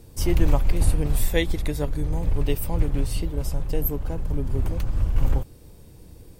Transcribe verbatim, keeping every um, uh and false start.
Essayez de marquer sur une feuille quelques arguments pour défendre le dossier de la synthèse vocale pour le breton.